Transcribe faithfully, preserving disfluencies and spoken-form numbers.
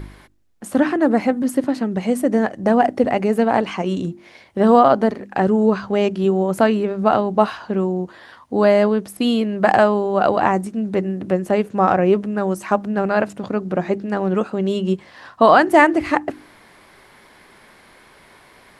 الصراحة أنا بحب الصيف عشان بحس ده ده وقت الأجازة بقى الحقيقي، اللي هو أقدر أروح واجي وصيف بقى وبحر و... و... وبسين بقى و... وقاعدين بن... بنصيف مع قرايبنا وصحابنا ونعرف نخرج براحتنا ونروح ونيجي. هو أنت عندك حق